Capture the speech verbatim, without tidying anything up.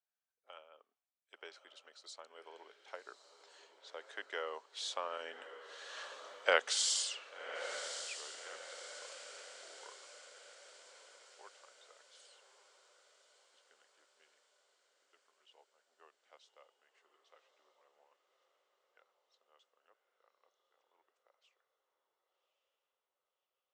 um, it basically just makes the sine wave a little bit tighter. So I could go sine x or four times x is going to give me a different result. And I can go and test that and make sure that it's actually doing what I want. Yeah, so now it's going up and down and up and down a little bit faster.